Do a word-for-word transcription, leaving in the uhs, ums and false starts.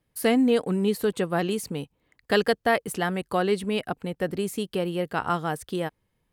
سین نے انیس سو چوالیس میں کلکتہ اسلامک کالج میں اپنے تدریسی کیریئر کا آغاز کیا ۔